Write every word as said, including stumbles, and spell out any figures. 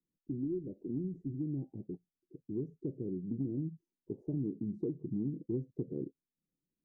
née la commune fusionna avec Westkapelle-Bingen pour former une seule commune, Westkapelle.